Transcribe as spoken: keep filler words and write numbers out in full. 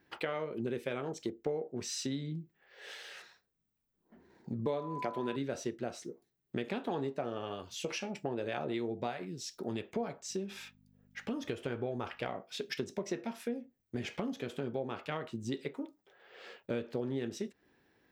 une référence qui n'est pas aussi bonne quand on arrive à ces places-là. Mais quand on est en surcharge pondérale et obèse, qu'on n'est pas actif, je pense que c'est un bon marqueur. Je ne te dis pas que c'est parfait, mais je pense que c'est un bon marqueur qui dit, écoute, euh, ton I M C,